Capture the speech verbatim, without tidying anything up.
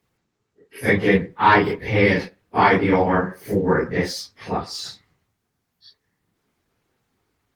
thinking I get paid by the hour for this class.